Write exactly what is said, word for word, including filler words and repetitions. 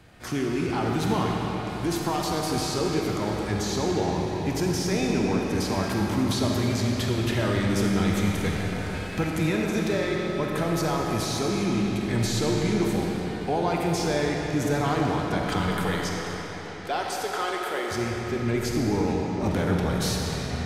Clearly out of his mind. This process is so difficult and so long, it's insane to work this hard to improve something as utilitarian as a knife you'd think. But at the end of the day, what comes out is so unique and so beautiful. All I can say is that I want that kind of crazy. That's the kind of crazy that makes the world a better place.